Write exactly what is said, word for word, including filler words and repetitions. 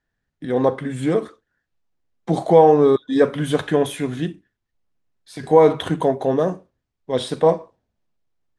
Il y en a plusieurs. Pourquoi on, euh, il y a plusieurs qui ont survécu? C'est quoi le truc en commun? Ouais, je sais pas.